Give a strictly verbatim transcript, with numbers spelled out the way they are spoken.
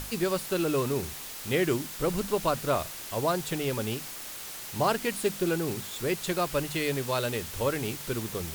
ఈ వ్యవస్థలలోనూ నేడు ప్రభుత్వ పాత్ర అవాంఛనీయమని, మార్కెట్ శక్తులను స్వేచ్ఛగా పనిచేయనివ్వాలనే ధోరణి పెరుగుతోంది.